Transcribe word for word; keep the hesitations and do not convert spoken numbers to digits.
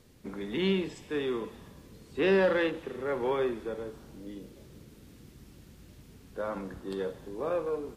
Мглистою, серой травой заросли. Там, где я плавал,